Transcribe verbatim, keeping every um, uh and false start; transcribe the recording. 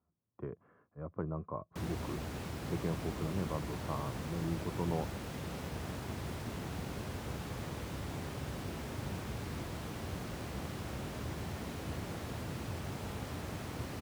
て、やっぱりなんかすごく経験豊富なねバンドさんの言うことの